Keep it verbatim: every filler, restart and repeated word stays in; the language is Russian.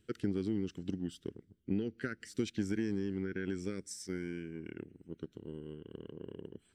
Эткин зайду немножко в другую сторону. Но как с точки зрения именно реализации вот этого